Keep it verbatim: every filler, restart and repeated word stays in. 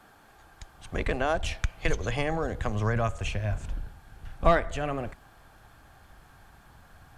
Just make a notch, hit it with a hammer, and it comes right off the shaft. All right, John, I'm going to